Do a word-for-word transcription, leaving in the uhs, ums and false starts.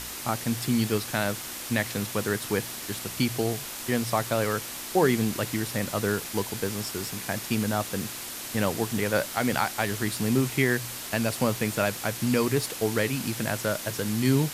uh, continue those kind of connections, whether it's with just the people here in the Sauk Valley or, or even, like you were saying, other local businesses and kind of teaming up and, you know, working together. I mean, I, I just recently moved here, and that's one of the things that I've, I've noticed already, even as a, as a new